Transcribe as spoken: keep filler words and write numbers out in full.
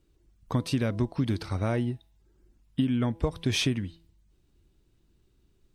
Quand il a beaucoup de travail, il l'emporte chez lui.